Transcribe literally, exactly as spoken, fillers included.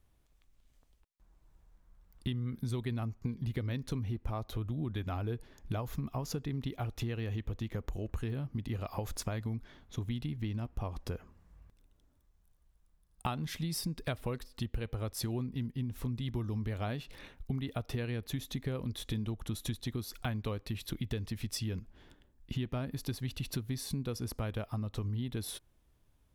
Im sogenannten Ligamentum hepatoduodenale laufen außerdem die Arteria hepatica propria mit ihrer Aufzweigung sowie die Vena porte. Anschließend erfolgt die Präparation im Infundibulum-Bereich, um die Arteria cystica und den Ductus cysticus eindeutig zu identifizieren. Hierbei ist es wichtig zu wissen, dass es bei der Anatomie des